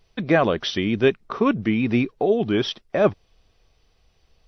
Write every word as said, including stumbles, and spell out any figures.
A galaxy that could be the oldest ever.